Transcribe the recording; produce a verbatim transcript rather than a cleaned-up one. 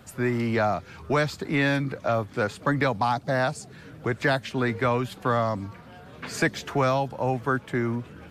The uh, west end of the Springdale bypass, which actually goes from six twelve over to